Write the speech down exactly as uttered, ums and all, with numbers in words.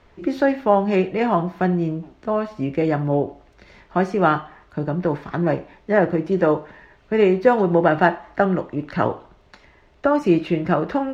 必須放棄呢項訓練多時嘅任務。海斯話佢感到反胃，因為佢知道佢哋將會冇辦法登陸月球。當時全球通